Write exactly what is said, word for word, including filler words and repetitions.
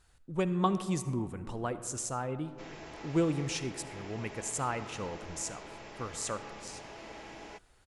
When monkeys move in polite society, William Shakespeare will make a sideshow of himself for a circus.